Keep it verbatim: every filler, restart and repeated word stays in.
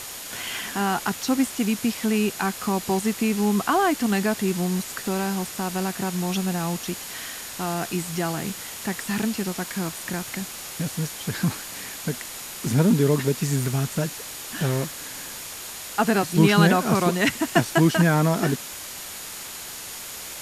A čo by ste vypichli ako pozitívum, ale aj to negatívum, z ktorého sa veľakrát môžeme naučiť uh, ísť ďalej? Tak zhrňte to tak v skratke. Ja si myslím, že tak zhrnúť rok dvetisícdvadsať. Uh, a teraz slušne, nie len o korone. A, a slušne áno, ale